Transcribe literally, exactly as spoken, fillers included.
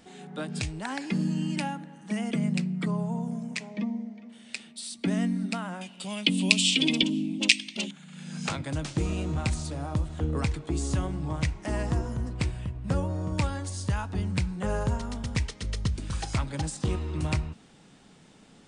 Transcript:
but tonight I'm letting it go. Spend my coin for sure. I'm gonna be myself, or I could be someone else. No one's stopping me now. I'm gonna skip my